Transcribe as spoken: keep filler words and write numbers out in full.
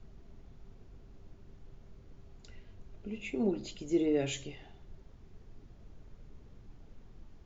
включи мультики деревяшки